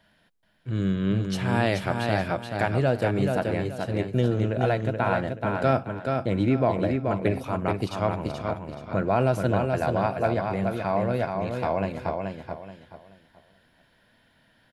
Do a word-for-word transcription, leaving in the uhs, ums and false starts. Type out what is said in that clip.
อืมอืใช่มครับใช่ใช่ครับใช่การที่เราจะมีการที่เราจะสัตว์เลี้ยงชมีสัตว์เลี้ยงนิดนึงหรืออะไรชนิดหนึ่งก็ตามเนี่ยหรืออะไรก็มันก็ตามเนี่ยมันก็อย่างที่พี่บอกเลยอย่างที่พี่บมันเป็นอกเลยความรับผิดชมันเป็นความอบของเราครับรับผิดชอบของเราครับเหมือนว่าเราเหมือนเสนอไปว่าเราเสนแล้วว่าเราอไปแล้วว่าอยากเลี้ยงเขาเราอยากเราอยากเลี้ยงเลี้ยงเขาเราอยากมีเขาเราอยากมีเขาอะไรอย่างเงี้ยครับอะไรอย่างเงี้ยครับ